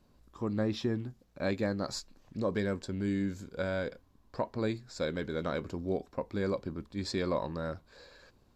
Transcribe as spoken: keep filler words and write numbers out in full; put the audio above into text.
coordination. Again, that's not being able to move uh, properly, so maybe they're not able to walk properly. A lot of people, you see a lot on their